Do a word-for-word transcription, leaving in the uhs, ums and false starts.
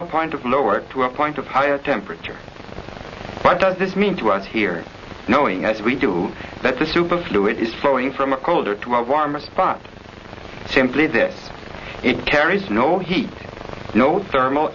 point of lower to a point of higher temperature. What does this mean to us here, knowing, as we do, that the superfluid is flowing from a colder to a warmer spot? Simply this: it carries no heat, no thermal